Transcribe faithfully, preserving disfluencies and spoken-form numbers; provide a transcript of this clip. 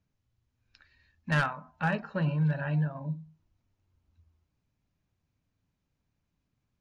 Now, I claim that I know